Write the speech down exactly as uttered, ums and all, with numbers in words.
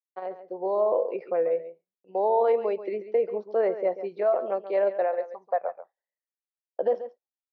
Ah, estuvo, híjole, muy, muy triste y justo decía así, yo no quiero otra vez un perro.